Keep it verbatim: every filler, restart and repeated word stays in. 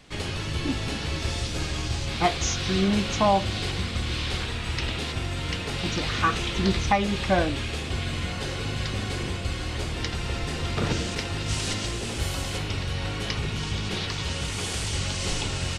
Extremely tough. But it has to be taken.